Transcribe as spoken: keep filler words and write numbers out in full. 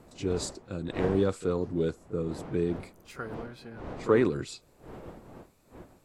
just an area filled with those big trailers, yeah. Trailers.